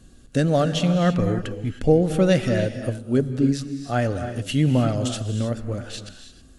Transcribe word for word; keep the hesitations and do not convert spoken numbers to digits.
Then launching our boat, we pulled for the head of Whidbey's Island, a few miles to the northwest.